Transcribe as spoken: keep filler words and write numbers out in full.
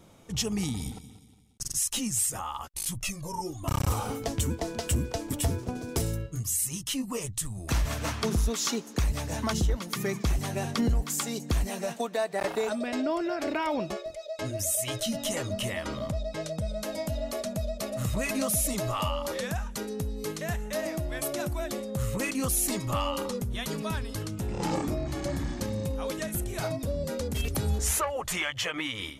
jamii. Sikiza tukinguruma tu, tu, tu. Mziki wetu uzushi kanyaga mashemu fake kanyaga nuksi kanyaga kudada de amenolo round mziki kem kem Radio Simba yeah yeah hey umesikia kweli Radio Simba ya nyumbani haujaisikia sauti ya jamii.